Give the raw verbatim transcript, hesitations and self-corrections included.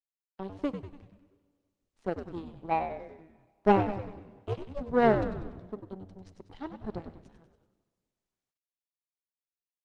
I think, said he, that if you were to look into Mister Camperdale's house,